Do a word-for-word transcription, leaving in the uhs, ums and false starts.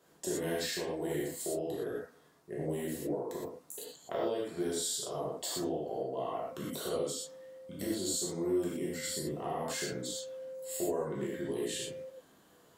dimensional wave folder in Wave Warper. I like this uh, tool a lot because it gives us some really interesting options for manipulation.